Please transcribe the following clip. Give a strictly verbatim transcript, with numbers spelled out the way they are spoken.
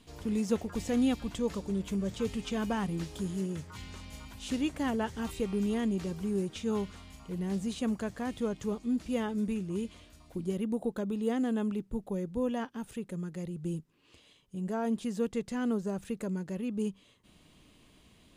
tulizokukusanyia kutoka kwenye chumba chetu cha habari wiki hii. Shirika la Afya Duniani W H O linaanzisha mkakati wa hatua mpya mbili kujaribu kukabiliana na mlipuko wa Ebola Afrika Magharibi. Ingawa nchi zote tano za Afrika Magharibi